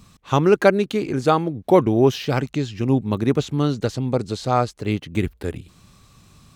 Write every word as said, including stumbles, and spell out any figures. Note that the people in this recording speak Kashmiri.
حملہٕ کرنٕکہِ اِلزامُک گۄڈ اوس شہرٕ کِس جنوٗب مغربس منٛز دسمبر زٕساس ترٛےٚ ہٕچ گِرِفتٲری۔